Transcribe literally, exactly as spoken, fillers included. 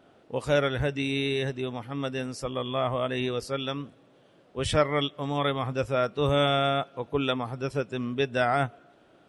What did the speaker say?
وخير الهدي هدي محمد صلى الله عليه وسلم وشر الأمور محدثاتها وكل محدثة بدعة